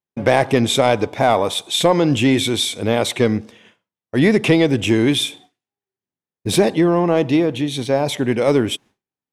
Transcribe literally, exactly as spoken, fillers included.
back inside the palace, summoned Jesus and asked him, "Are you the king of the Jews?" "Is that your own idea?" Jesus asked, "or did others